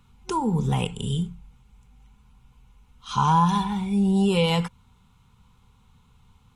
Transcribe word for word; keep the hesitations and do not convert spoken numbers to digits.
杜磊。寒夜